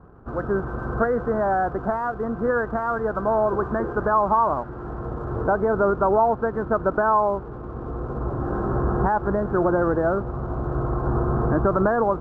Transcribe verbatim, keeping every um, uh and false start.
which is creating uh, the, cav the interior cavity of the mold, which makes the bell hollow. They'll give the, the wall thickness of the bell half an inch or whatever it is, and so the metal is